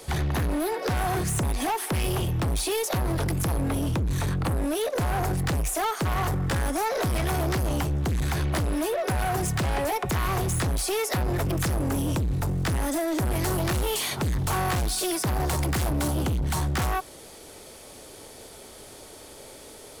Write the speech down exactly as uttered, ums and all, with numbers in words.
need love, set her free. Oh, she's all I can tell me. Only love breaks her heart, other lonely. Only love's paradise. Oh, she's all I can tell me. Other lonely. Oh, she's all I can tell me. Oh.